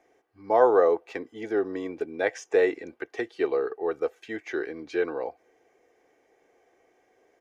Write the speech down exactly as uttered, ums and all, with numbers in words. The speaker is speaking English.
Morrow can either mean the next day in particular or the future in general.